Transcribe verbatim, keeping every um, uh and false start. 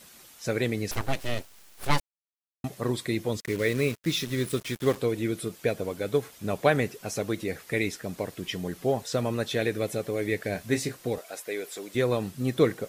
Со времени русско-японской войны тысяча девятьсот четвёртого — девятьсот пятого годов на память о событиях в корейском порту Чемульпо в самом начале двадцатого века до сих пор остается уделом не только